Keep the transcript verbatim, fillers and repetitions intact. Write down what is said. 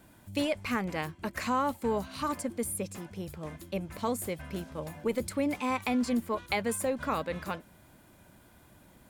Fiat Panda, a car for heart-of-the-city people, impulsive people, with a twin-air engine for ever-so carbon con...